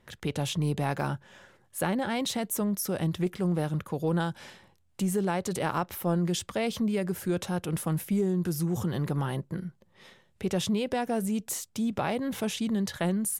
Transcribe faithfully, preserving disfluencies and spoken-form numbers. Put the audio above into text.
sagt Peter Schneeberger. Seine Einschätzung zur Entwicklung während Corona, diese leitet er ab von Gesprächen, die er geführt hat und von vielen Besuchen in Gemeinden. Peter Schneeberger sieht die beiden verschiedenen Trends